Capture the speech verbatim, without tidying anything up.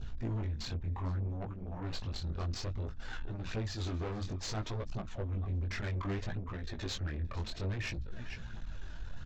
The audience had been growing more and more restless and unsettled, and the faces of those that sat on the platform had been betraying greater and greater dismay and consternation.